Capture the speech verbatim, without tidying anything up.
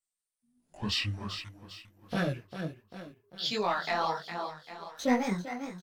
Q R L Q R L